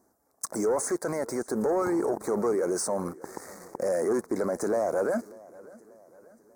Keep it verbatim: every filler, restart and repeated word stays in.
Jag flyttade ner till Göteborg och jag började som, eh, jag utbildade mig till lärare.